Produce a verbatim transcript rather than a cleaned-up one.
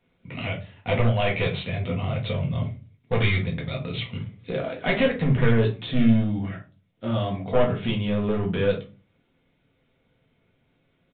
I, I don't like it standing on its own, though. What do you think about this one? Yeah, I, I kind of compare it to um, Quadrophenia a little bit.